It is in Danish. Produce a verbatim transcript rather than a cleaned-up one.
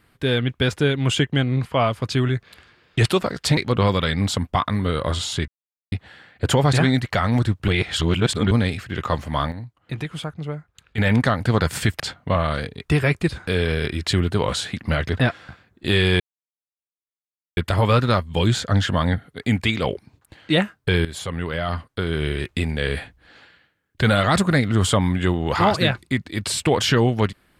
det er mit bedste musikminde fra, fra Tivoli. Jeg stod faktisk og tænkte, hvor du havde været derinde som barn med også set. Jeg tror faktisk, ja. det var en af de gange, hvor du blev så løst noget af, fordi der kom for mange. Ja, det kunne sagtens være. En anden gang, det var da Fifth var... Det er rigtigt. Øh, i Tivoli, det var også helt mærkeligt. Ja. Øh, der har været det der Voice-arrangement en del år. Ja. Øh, som jo er øh, en... Øh, den er radiokanal, jo, som jo har oh, ja. et, et, et stort show, hvor de